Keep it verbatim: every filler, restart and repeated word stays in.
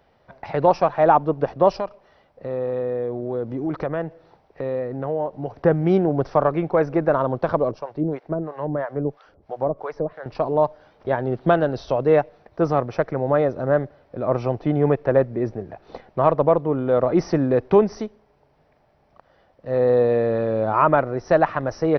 حداشر هيلعب ضد حداشر، آه وبيقول كمان آه ان هو مهتمين ومتفرجين كويس جدا على منتخب الارجنتين ويتمنوا ان هم يعملوا مباراه كويسه، واحنا ان شاء الله يعني نتمنى ان السعوديه تظهر بشكل مميز امام الارجنتين يوم الثلاث باذن الله. النهارده برضو الرئيس التونسي آه عمل رساله حماسيه